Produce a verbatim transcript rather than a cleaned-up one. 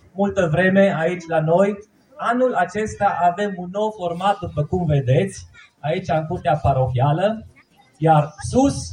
multă vreme aici la noi. Anul acesta avem un nou format, după cum vedeți, aici în curtea parohială, iar sus